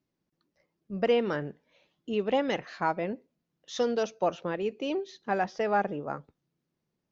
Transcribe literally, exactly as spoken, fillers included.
Bremen i Bremerhaven són dos ports marítims a la seva riba.